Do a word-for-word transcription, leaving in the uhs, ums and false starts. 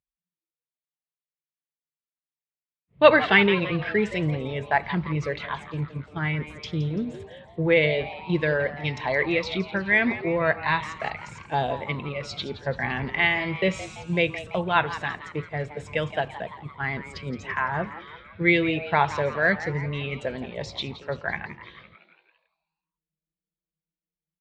What we're finding increasingly is that companies are tasking compliance teams with either the entire E S G program or aspects of an E S G program. And this makes a lot of sense because the skill sets that compliance teams have really cross over to the needs of an E S G program.